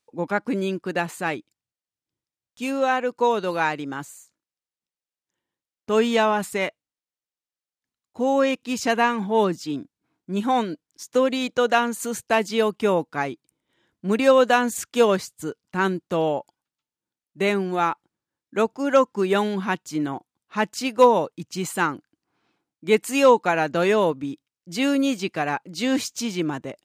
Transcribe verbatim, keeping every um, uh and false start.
ご確認ください。キューアール コードがあります。問い合わせ。公益社団法人日本ストリートダンススタジオ協会無料ダンス教室担当。電話 ろくろくよんはち はちごいちさん。月曜から土曜日じゅうにじからじゅうしちじまで。